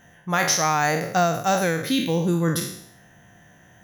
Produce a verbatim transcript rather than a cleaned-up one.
my tribe of other people who were